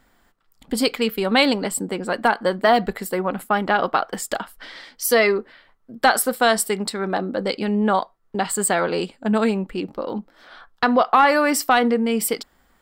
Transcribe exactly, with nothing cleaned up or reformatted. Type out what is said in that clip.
particularly for your mailing list and things like that. They're there because they want to find out about this stuff. So that's the first thing to remember, that you're not necessarily annoying people. And what I always find in these situations